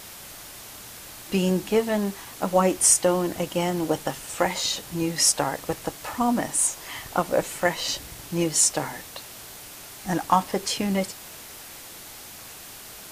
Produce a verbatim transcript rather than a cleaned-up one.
being given a white stone again with a fresh new start, with the promise of a fresh new start, an opportunity